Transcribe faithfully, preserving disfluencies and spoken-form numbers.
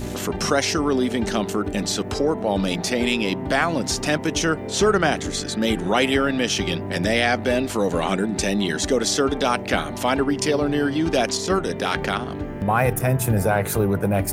For pressure relieving comfort and support while maintaining a balanced temperature, Serta Mattress is made right here in Michigan, and they have been for over one hundred ten years. Go to Serta dot com. Find a retailer near you. That's Serta dot com. My attention is actually with the next